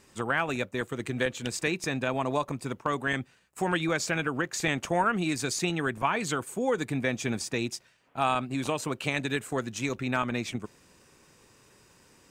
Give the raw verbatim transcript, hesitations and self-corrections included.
There's a rally up there for the Convention of States, and I want to welcome to the program former U S Senator Rick Santorum. He is a senior advisor for the Convention of States. Um, he was also a candidate for the G O P nomination for